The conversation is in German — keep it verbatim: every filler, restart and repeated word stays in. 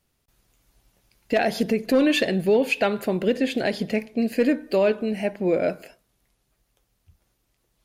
Der architektonische Entwurf stammt vom britischen Architekten Philip Dalton Hepworth.